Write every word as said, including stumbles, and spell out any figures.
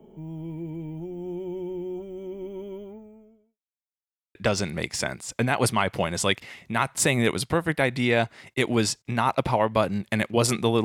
doesn't make sense. And that was my point. It's like, not saying that it was a perfect idea. It was not a power button, and it wasn't the little